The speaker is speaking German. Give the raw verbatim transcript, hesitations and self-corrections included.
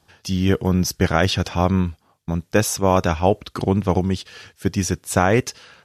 die uns bereichert haben. Und das war der Hauptgrund, warum ich für diese Zeit